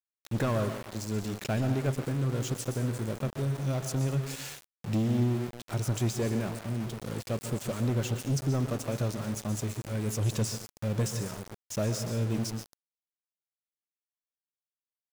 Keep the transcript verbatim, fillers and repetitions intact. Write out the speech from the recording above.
Genau, diese, die Kleinanlegerverbände oder Schutzverbände für Wertpapieraktionäre, die hat es natürlich sehr genervt. Und äh, ich glaube, für, für Anlegerschutz insgesamt war zweitausendeinundzwanzig äh, jetzt auch nicht das äh, beste Jahr. Sei es äh, wegen